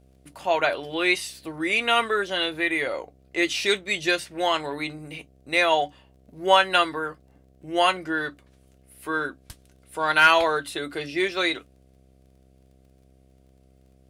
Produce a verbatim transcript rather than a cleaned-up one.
I've called at least three numbers in a video. It should be just one, where we nail one number, one group for for an hour or two, because usually